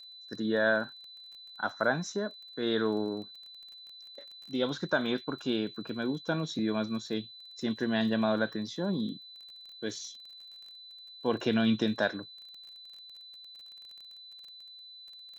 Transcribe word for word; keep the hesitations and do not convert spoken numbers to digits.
sería a Francia, pero digamos que también es porque, porque me gustan los idiomas, no sé, siempre me han llamado la atención y pues, ¿por qué no intentarlo?